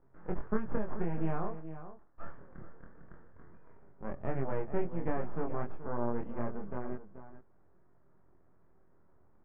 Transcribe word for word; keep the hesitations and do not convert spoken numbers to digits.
It's Princess Danielle. But anyway, thank you guys so much for all that you guys have done.